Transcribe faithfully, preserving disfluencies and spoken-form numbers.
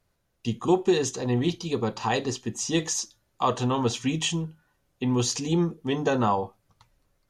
Die Gruppe ist eine wichtige Partei des Bezirks Autonomous Region in Muslim Mindanao.